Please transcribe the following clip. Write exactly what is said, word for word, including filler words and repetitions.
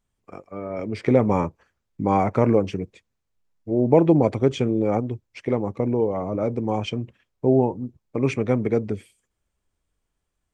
آه، مشكله مع مع كارلو انشيلوتي. وبرضه ما اعتقدش ان عنده مشكله مع كارلو على قد ما عشان هو ملوش مكان بجد في